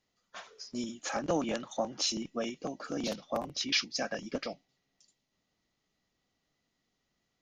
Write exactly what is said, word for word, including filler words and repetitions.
拟蚕豆岩黄耆为豆科岩黄耆属下的一个种。